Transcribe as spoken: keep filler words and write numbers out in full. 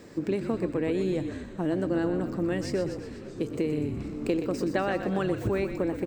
complejo, que por ahí, hablando con algunos comercios, este, que les consultaba de cómo les fue con la